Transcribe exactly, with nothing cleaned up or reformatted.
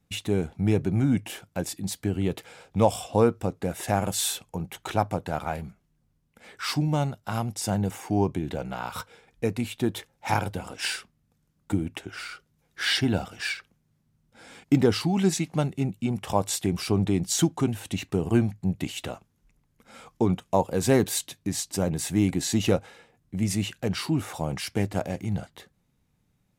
mehr bemüht als inspiriert, noch holpert der Vers und klappert der Reim. Schumann ahmt seine Vorbilder nach, er dichtet herderisch, goethisch, schillerisch. In der Schule sieht man in ihm trotzdem schon den zukünftig berühmten Dichter. Und auch er selbst ist seines Weges sicher, wie sich ein Schulfreund später erinnert.